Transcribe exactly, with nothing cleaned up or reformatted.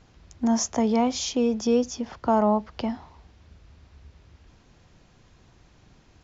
настоящие дети в коробке